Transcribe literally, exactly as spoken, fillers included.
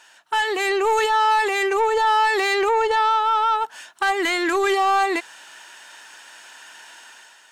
Alléluia, Alléluia, Alléluia, Alléluia, Alléluia.